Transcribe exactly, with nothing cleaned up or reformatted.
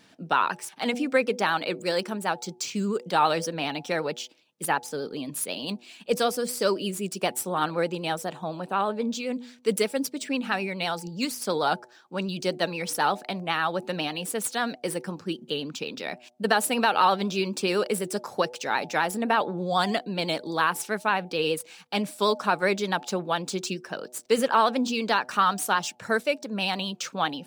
box. And if you break it down, it really comes out to two dollars a manicure, which is absolutely insane. It's also so easy to get salon-worthy nails at home with Olive and June. The difference between how your nails used to look when you did them yourself and now with the Mani system is a complete game changer. The best thing about Olive and June too is it's a quick dry. Dries in about one minute, lasts for five days, and full coverage in up to one to two coats. Visit olive and june dot com slash perfect mani twenty